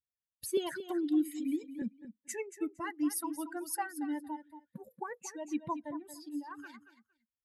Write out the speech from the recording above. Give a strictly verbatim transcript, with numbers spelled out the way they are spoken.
Pierre Tanguy Philippe, tu ne peux pas descendre comme ça. Mais attends, pourquoi tu as des pantalons si larges?